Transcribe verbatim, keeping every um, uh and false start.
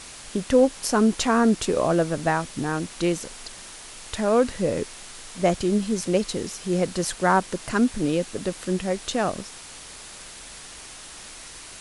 He talked some time to Olive about Mount Desert, told her that in his letters he had described the company at the different hotels.